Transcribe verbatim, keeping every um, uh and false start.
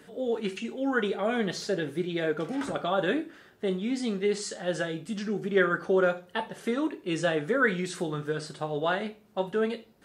Or if you already own a set of video goggles like I do, then using this as a digital video recorder at the field is a very useful and versatile way of doing it.